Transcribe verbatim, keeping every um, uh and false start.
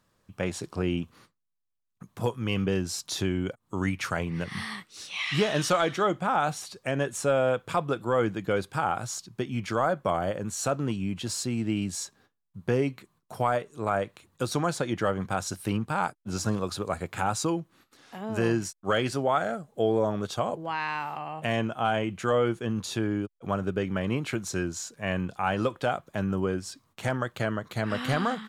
basically put members to retrain them. Yeah. Yeah, and so I drove past, and it's a public road that goes past, but you drive by and suddenly you just see these big, quite like, it's almost like you're driving past a theme park. There's this thing that looks a bit like a castle. Oh. There's razor wire all along the top. Wow. And I drove into one of the big main entrances, and I looked up and there was camera, camera, camera, camera.